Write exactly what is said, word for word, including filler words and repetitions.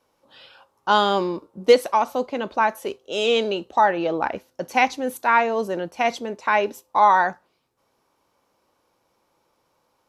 Um, this also can apply to any part of your life. Attachment styles and attachment types are